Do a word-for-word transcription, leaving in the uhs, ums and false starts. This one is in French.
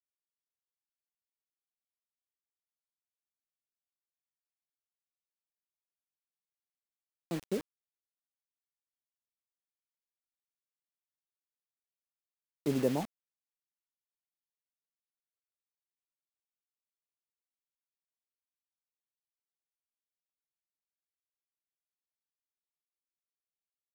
Ok. Évidemment.